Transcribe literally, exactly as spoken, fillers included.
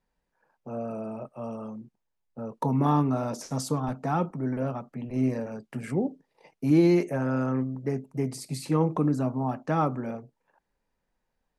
euh, euh, euh, comment euh, s'asseoir à table, leur appeler euh, toujours. Et euh, des, des discussions que nous avons à table